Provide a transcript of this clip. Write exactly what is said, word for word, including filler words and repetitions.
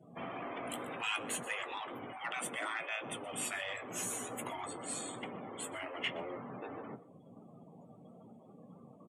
And the amount of artists behind it will say it's, of course, it's, it's very much more.